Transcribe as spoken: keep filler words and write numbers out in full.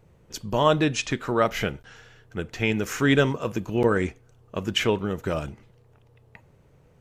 its bondage to corruption, and obtain the freedom of the glory of the children of God.